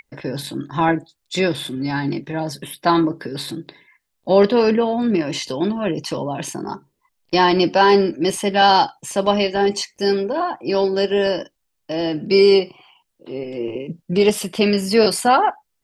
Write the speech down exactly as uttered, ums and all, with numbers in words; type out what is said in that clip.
yapıyorsun, harcıyorsun, yani biraz üstten bakıyorsun. Orada öyle olmuyor işte, onu öğretiyorlar sana. Yani ben mesela sabah evden çıktığımda yolları e, bir e, birisi temizliyorsa